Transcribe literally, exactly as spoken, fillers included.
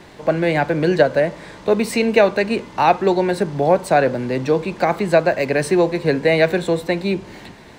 अपन में यहाँ पे मिल जाता है। तो अभी सीन क्या होता है कि आप लोगों में से बहुत सारे बंदे जो कि काफ़ी ज़्यादा एग्रेसिव होकर खेलते हैं या फिर सोचते हैं कि